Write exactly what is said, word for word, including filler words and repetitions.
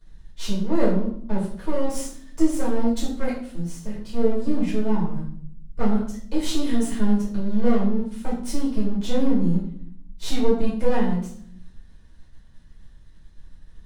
She will, of course, desire to breakfast at your usual hour, but if she has had a long, fatiguing journey, she will be glad